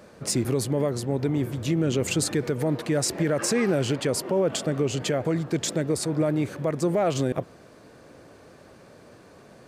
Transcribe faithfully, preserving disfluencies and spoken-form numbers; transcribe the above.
W rozmowach z młodymi widzimy, że wszystkie te wątki aspiracyjne życia społecznego, życia politycznego są dla nich bardzo ważne.